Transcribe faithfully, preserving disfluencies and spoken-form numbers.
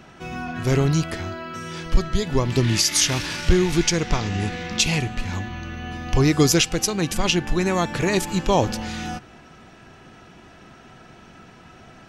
Weronika. Podbiegłam do mistrza. Był wyczerpany. Cierpiał. Po jego zeszpeconej twarzy płynęła krew i pot.